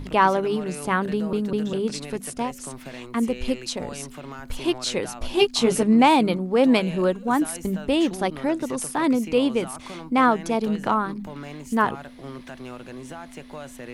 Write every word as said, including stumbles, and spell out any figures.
gallery resounding aged footsteps, and the pictures, pictures, pictures of men and women who had once been babes like her little son and David's, now dead and gone. Not